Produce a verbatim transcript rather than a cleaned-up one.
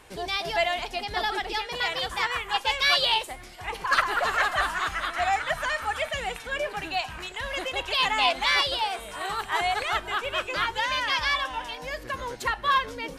Imaginario, pero es que, que me lo partió mi mamita. No sabe, no ¡que te calles! Pero él no sabe ponerse el vestuario porque mi nombre tiene que, que estar adelante. ¡Que te calles! Adelante, tiene que estar. A mí me cagaron porque el mío es como un chapón, ¿me entiendes?